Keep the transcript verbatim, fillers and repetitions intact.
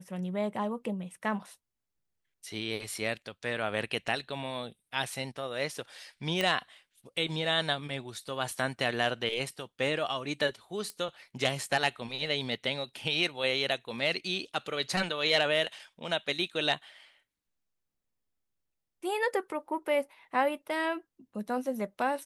nuestro nivel, algo que mezclamos. Sí, es cierto, pero a ver qué tal, cómo hacen todo eso. Mira, eh, mira, Ana, me gustó bastante hablar de esto, pero ahorita justo ya está la comida y me tengo que ir, voy a ir a comer y aprovechando voy a ir a ver una película. Sí, no te preocupes, ahorita, pues entonces de paso.